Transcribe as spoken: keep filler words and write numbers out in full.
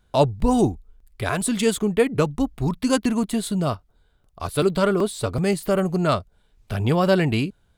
అబ్బో! క్యాన్సిల్ చేసుకుంటే డబ్బు పూర్తిగా తిరిగొచ్చేస్తుందా? అసలు ధరలో సగమే ఇస్తారనుకున్నా. ధన్యవాదాలండీ.